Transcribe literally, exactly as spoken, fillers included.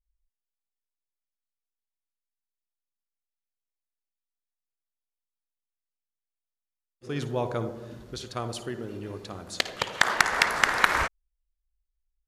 Please welcome Mister Thomas Friedman of the New York Times.